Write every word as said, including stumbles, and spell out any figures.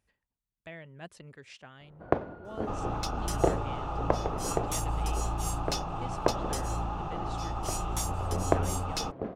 Baron Metzengerstein was, on the other hand, the enemy. His father, the minister chief, died young.